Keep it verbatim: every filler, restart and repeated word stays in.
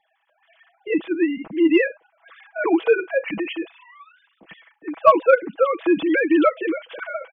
into the media and also the Petri dishes. In some circumstances, you may be lucky enough to have